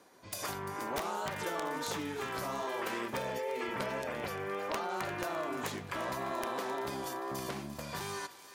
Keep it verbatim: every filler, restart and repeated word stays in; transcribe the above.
Why don't you call me, baby? Why don't you call?